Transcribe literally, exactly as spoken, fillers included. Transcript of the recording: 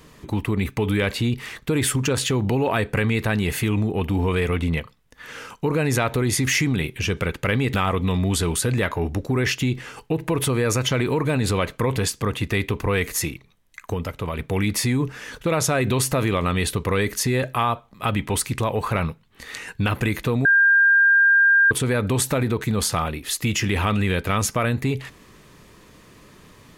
kultúrnych podujatí, ktorých súčasťou bolo aj premietanie filmu o Dúhovej rodine. Organizátori si všimli, že pred premiet v Národnom múzeu sedliakov v Bukurešti odporcovia začali organizovať protest proti tejto projekcii. Kontaktovali políciu, ktorá sa aj dostavila na miesto projekcie a aby poskytla ochranu. Napriek tomu odporcovia dostali do kinosály, vstýčili hanlivé transparenty